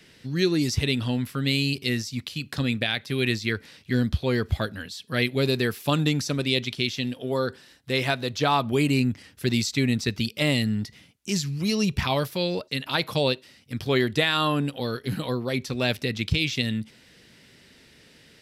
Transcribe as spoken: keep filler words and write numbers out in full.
really is hitting home for me is you keep coming back to it is your your employer partners, right? Whether they're funding some of the education or they have the job waiting for these students at the end is really powerful. And I call it employer down or or right to left education.